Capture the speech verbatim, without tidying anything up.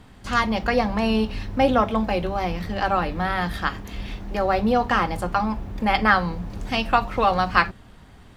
ชาติเนี่ยก็ยังไม่ไม่ลดลงไปด้วยคืออร่อยมากค่ะเดี๋ยวไว้มีโอกาสเนี่ยจะต้องแนะนำให้ครอบครัวมาพัก